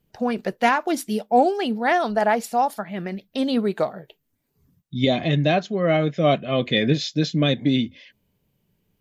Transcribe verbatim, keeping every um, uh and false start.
point, but that was the only round that I saw for him in any regard. Yeah, and that's where I thought, okay, this this might be